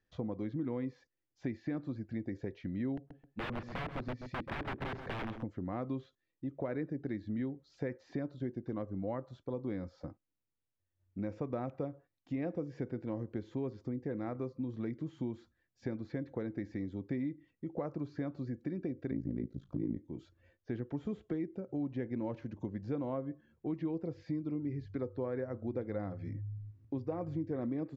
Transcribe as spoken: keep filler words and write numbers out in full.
soma dois milhões seiscentos e trinta e sete mil novecentos e cinquenta e três casos confirmados e quarenta e três mil setecentos e oitenta e nove mortos pela doença. Nessa data, quinhentas e setenta e nove pessoas estão internadas nos leitos SUS, sendo cento e quarenta e seis em U T I e quatrocentos e trinta e três em leitos clínicos, seja por suspeita ou diagnóstico de covid dezenove ou de outra síndrome respiratória aguda grave. Os dados de internamentos